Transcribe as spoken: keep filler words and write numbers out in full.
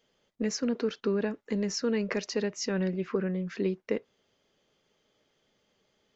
Nessuna tortura e nessuna incarcerazione gli furono inflitte.